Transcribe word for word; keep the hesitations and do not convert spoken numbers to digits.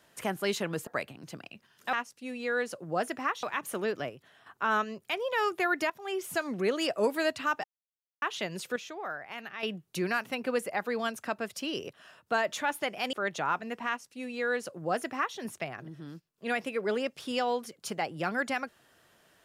cancellation was breaking to me. The last few years was a passion. Oh, absolutely. Um, and, you know, there were definitely some really over-the-top passions for sure. And I do not think it was everyone's cup of tea. But trust that any for a job in the past few years was a passion span. Mm-hmm. You know, I think it really appealed to that younger demographic.